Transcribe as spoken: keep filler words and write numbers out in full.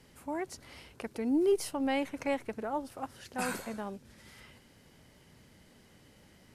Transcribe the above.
Voort. Ik heb er niets van meegekregen. Ik heb er altijd voor afgesloten. En dan